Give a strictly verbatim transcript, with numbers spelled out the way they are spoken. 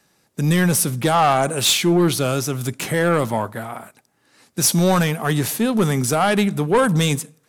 The nearness of God assures us of the care of our God. This morning, are you filled with anxiety? The word means